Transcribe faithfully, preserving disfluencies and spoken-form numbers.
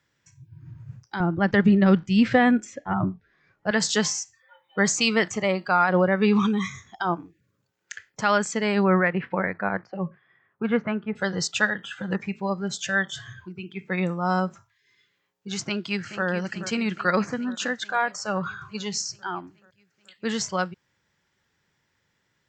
Um, let there be no defense. Um, let us just receive it today, God. Whatever you want to um, tell us today, we're ready for it, God. So we just thank you for this church, for the people of this church. We thank you for your love. We just thank you for thank you the for continued growth in the church, God. So we just um, we just love you.